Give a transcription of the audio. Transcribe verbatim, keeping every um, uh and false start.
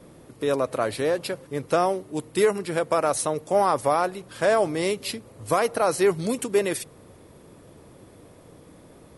pela tragédia. Então, o termo de reparação com a Vale realmente vai trazer muito benefício.